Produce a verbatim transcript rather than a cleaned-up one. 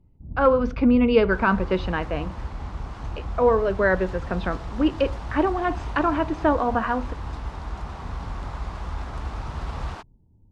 Oh, it was community over competition, I think. Or like where our business comes from. We, it, I don't want to, I don't have to sell all the houses.